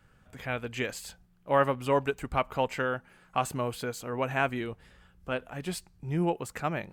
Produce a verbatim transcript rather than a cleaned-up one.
the kind of the gist, or I've absorbed it through pop culture, osmosis, or what have you. But I just knew what was coming.